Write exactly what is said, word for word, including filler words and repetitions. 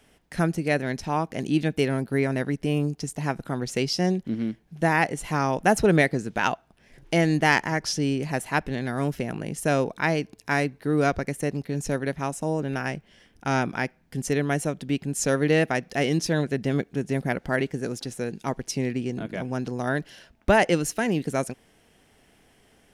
come together and talk. And even if they don't agree on everything, just to have a conversation, mm-hmm. that is how, that's what America is about. And that actually has happened in our own family. So I, I grew up, like I said, in a conservative household, and I, um, I consider myself to be conservative. I, I interned with the, Dem- the Democratic Party because it was just an opportunity and okay. I wanted to learn. But it was funny because I was in